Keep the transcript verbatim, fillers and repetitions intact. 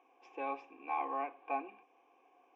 Sales Navratan